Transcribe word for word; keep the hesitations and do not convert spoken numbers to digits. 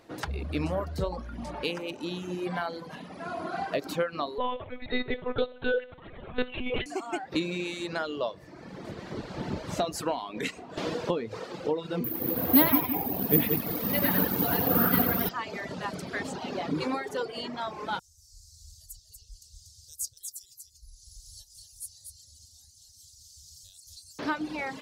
Immortal, Inal, Eternal Love. Inal Love. Sounds wrong. Oi, all of them? No. I will never hire that person again. Immortal, Inal Love. Come here.